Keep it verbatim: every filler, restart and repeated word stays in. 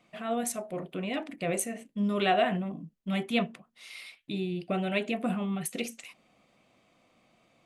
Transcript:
dejado esa oportunidad porque a veces no la dan, no, no hay tiempo. Y cuando no hay tiempo es aún más triste.